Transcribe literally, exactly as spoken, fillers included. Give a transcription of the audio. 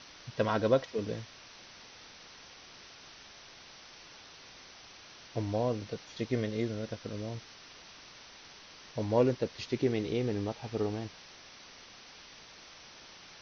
انت ما عجبكش ولا ايه؟ امال انت بتشتكي من ايه من المتحف الروماني؟ امال انت بتشتكي من ايه من المتحف الروماني؟